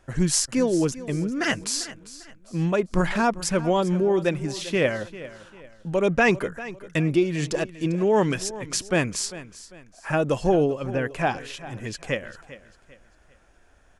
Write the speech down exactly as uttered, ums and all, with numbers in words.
whose skill was immense, might perhaps have won more than his share, but a banker, engaged at enormous expense, had the whole of their cash in his care.